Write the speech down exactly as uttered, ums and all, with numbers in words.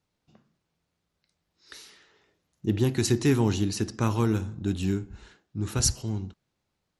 Et bien que cet évangile, cette parole de Dieu, nous fasse prendre